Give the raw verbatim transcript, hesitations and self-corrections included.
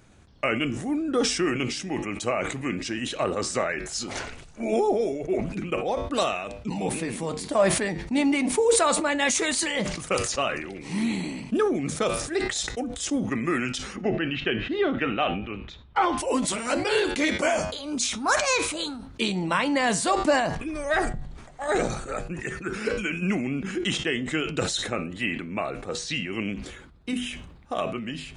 Einen wunderschönen Schmuddeltag wünsche ich allerseits. Oh, hoppla. Muffelfurzteufel, nimm den Fuß aus meiner Schüssel. Verzeihung. Nun verflixt und zugemüllt. Wo bin ich denn hier gelandet? Auf unserer Müllkippe. In Schmuddelfing. In meiner Suppe. Nun, ich denke, das kann jedem mal passieren. Ich habe mich